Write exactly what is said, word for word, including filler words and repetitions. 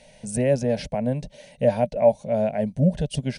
sehr, sehr spannend. Er hat auch äh, ein Buch dazu geschrieben,